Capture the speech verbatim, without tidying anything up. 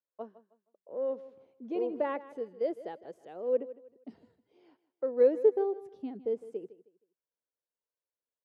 Getting back to this episode, Roosevelt's campus safety